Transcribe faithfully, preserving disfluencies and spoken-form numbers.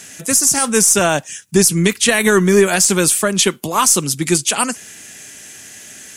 This is how this uh, this Mick Jagger Emilio Estevez friendship blossoms, because Jonathan